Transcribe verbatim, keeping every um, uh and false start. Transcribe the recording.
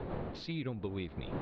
See, you don't believe me.